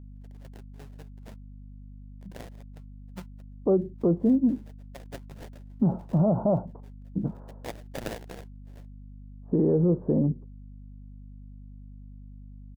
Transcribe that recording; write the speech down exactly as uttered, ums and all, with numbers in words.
Pues, pues sí. Sí, eso sí.